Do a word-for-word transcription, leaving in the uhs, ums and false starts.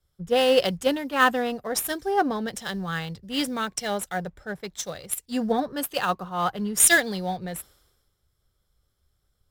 day, a dinner gathering, or simply a moment to unwind, these mocktails are the perfect choice. You won't miss the alcohol, and you certainly won't miss